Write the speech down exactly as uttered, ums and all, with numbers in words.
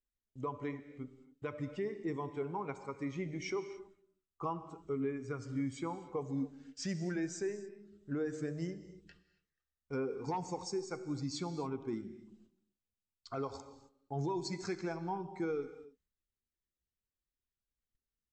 d'appliquer éventuellement la stratégie du choc quand les institutions, quand vous, si vous laissez le F M I euh, renforcer sa position dans le pays. Alors, on voit aussi très clairement que